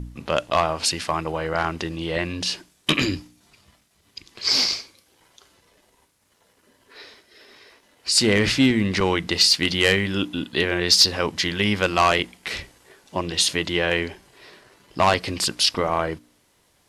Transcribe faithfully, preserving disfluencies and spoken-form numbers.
but I obviously find a way around in the end. So yeah, if you enjoyed this video, if this has helped you, leave a like on this video, like and subscribe.